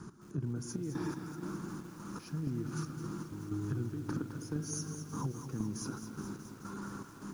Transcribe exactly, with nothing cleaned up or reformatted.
المسيح شايف البيت في الأساس هو كنيسة،